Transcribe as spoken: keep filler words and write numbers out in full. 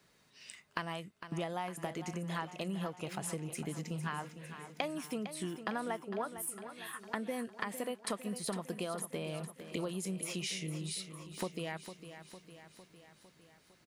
And I realized that they didn't have any healthcare facility. They didn't have anything to... And I'm like, what? And then I started talking to some of the girls there. They were using tissues for their...